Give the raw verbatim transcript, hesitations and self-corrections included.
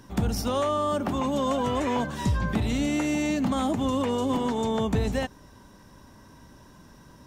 Zor bu birin mahbub eder.